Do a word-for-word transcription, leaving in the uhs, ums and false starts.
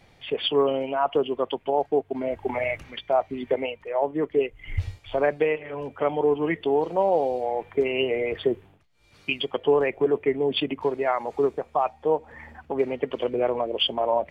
si è solo allenato e ha giocato poco come, come, come sta fisicamente. È ovvio che sarebbe un clamoroso ritorno, che se il giocatore è quello che noi ci ricordiamo, quello che ha fatto, ovviamente potrebbe dare una grossa mano anche